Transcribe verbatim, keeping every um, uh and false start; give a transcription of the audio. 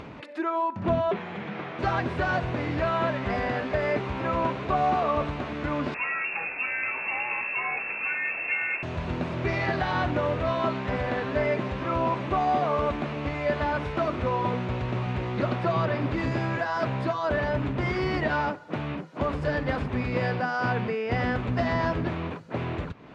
Elektropop, dags att vi gör elektropop. Spelar någon roll, elektropop. Hela Stockholm. Jag tar en gura, tar en bira. Och sen jag spelar med en vän.